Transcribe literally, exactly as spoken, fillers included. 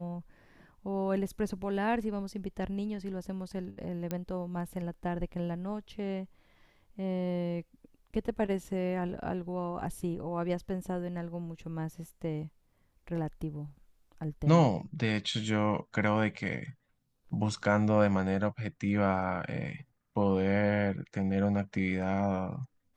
o el espresso polar, si vamos a invitar niños y lo hacemos el, el evento más en la tarde que en la noche. Eh, ¿qué te parece al, algo así? ¿O habías pensado en algo mucho más este relativo al tema? No, de hecho yo creo de que buscando de manera objetiva eh, poder tener una actividad